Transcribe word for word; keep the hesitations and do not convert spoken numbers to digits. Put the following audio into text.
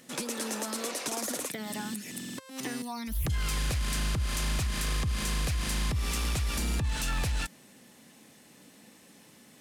In the world that I don't wanna.